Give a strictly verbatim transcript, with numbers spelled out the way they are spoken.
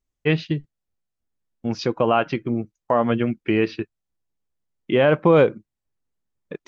peixe, um chocolate com forma de um peixe. E era, pô,